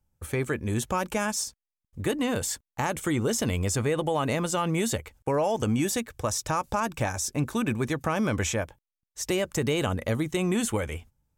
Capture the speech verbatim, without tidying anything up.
Favorite news podcasts? Good news. Ad-free listening is available on Amazon Music for all the music plus top podcasts included with your Prime membership. Stay up to date on everything newsworthy